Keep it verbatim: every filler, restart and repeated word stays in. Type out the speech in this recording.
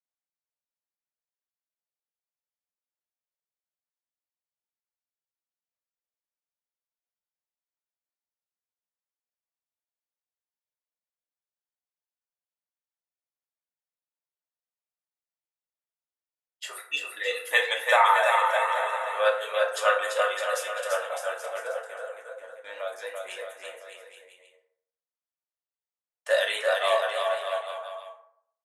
شوفي شوف لي فيلم الفيلم الواد الواد تشارلي تشارلي تشارلي تشارلي من ما زين فيه تقريبا